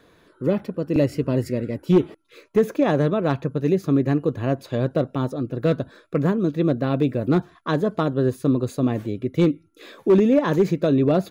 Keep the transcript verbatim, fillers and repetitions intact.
राष्ट्रपतिलाई सिफारिस गरेका थिए। त्यसकै आधारमा राष्ट्रपतिले संविधानको धारा छयहत्तर पाँच अन्तर्गत प्रधानमन्त्रीमा दाबी गर्न आज पाँच बजेसम्मको समय दिएकी थिइन्। ओलीले आजै शीतल निवास